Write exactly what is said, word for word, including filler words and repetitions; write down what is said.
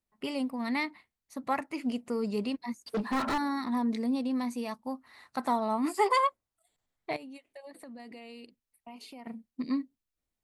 Tapi lingkungannya suportif gitu, jadi masih heeh, alhamdulillahnya jadi masih aku ketolong. Kayak gitu, sebagai fresher, mhm.